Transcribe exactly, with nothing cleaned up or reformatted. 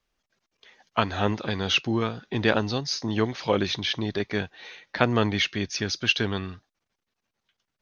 Anhand einer Spur in der ansonsten jungfräulichen Schneedecke kann man die Spezies bestimmen.